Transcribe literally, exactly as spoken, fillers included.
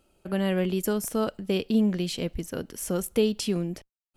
We're gonna release also the English episode, so stay tuned.